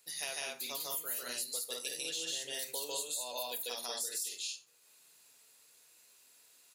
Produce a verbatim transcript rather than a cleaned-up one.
have become friends, but the Englishman closed off the conversation.